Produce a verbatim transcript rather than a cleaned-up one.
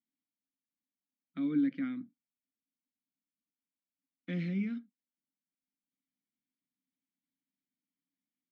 أقول لك يا عم، إيه هي